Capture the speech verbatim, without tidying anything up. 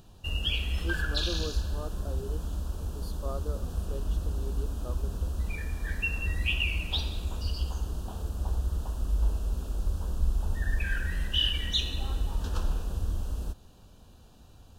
His mother was half Irish and his father a French-Canadian carpenter.